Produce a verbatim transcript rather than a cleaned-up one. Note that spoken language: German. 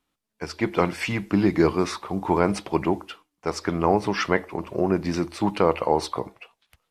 Es gibt ein viel billigeres Konkurrenzprodukt, das genauso schmeckt und ohne diese Zutat auskommt.